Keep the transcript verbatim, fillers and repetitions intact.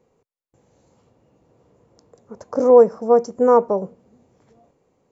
открой хватит на пол